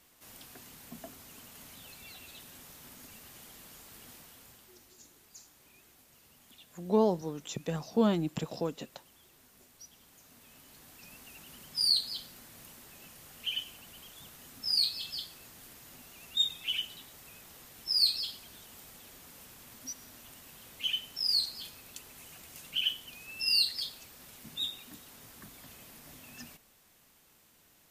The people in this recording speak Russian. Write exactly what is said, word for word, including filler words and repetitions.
В голову у тебя хуя не приходит.